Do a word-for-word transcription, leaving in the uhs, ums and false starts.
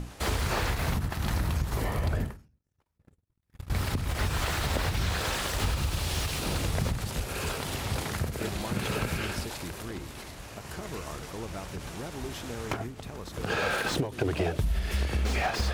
About this revolutionary new telescope. Smoked him again. Yes.